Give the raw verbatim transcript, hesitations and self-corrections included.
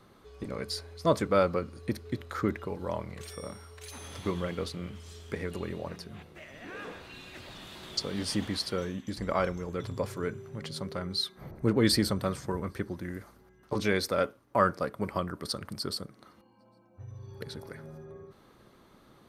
you know, it's it's not too bad, but it it could go wrong if uh, the boomerang doesn't behave the way you want it to. So you see Beast uh, using the item wheel there to buffer it, which is sometimes what you see sometimes for when people do L Js that aren't like one hundred percent consistent, basically.